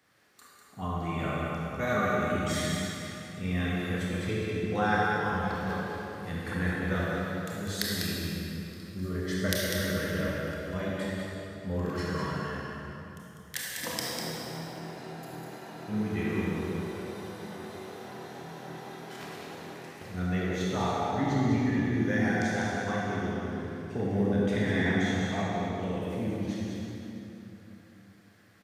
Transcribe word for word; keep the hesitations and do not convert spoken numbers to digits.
on the uh, battery leads, and as we take a black line and connect it up this lead, we would expect to generate a light motor drawn. And we do. And then they will stop. The reason we need to do that is that likely will pull more than ten amps and probably blow a fuse.